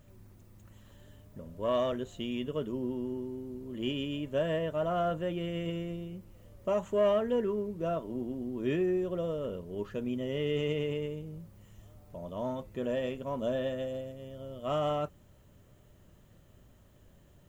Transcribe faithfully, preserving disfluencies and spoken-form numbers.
L'on boit le cidre doux, l'hiver à la veillée, parfois le loup-garou hurle aux cheminées, pendant que les grands-mères racontent